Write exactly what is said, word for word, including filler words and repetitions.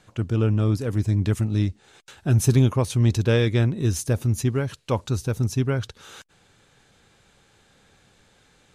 Doctor Biller knows everything differently. And sitting across from me today again is Stefan Siebrecht, Doctor Stefan Siebrecht.